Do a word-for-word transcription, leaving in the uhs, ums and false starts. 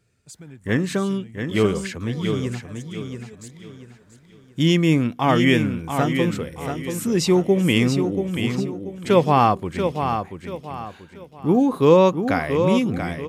人生又有什么意义呢？一命二运三风水，四修功名五读书。这话不这话不这话不如何改命改